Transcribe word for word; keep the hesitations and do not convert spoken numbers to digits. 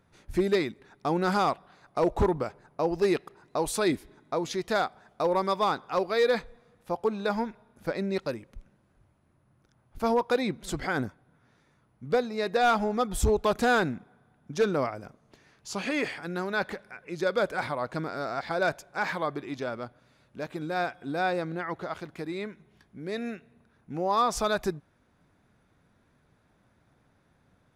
في ليل أو نهار أو كربة أو ضيق أو صيف أو شتاء أو رمضان أو غيره، فقل لهم فإني قريب. فهو قريب سبحانه، بل يداه مبسوطتان جل وعلا. صحيح أن هناك إجابات أحرى، كما حالات أحرى بالإجابة، لكن لا لا يمنعك أخي الكريم من مواصلة